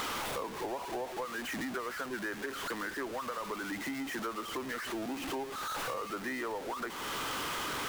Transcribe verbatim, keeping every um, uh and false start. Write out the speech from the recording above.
وخت وخت چې د غشن د ډیکس کمیټې غونډه را بلل کیږي چې د څو میاشتو وروسته د دې یو غونډه